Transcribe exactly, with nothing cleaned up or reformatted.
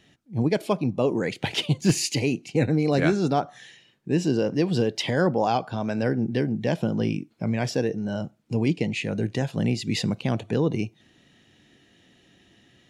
And we got fucking boat raced by Kansas State. You know what I mean? Like yeah. this is not, this is a, it was a terrible outcome. And there, there definitely, I mean, I said it in the, the weekend show, there definitely needs to be some accountability.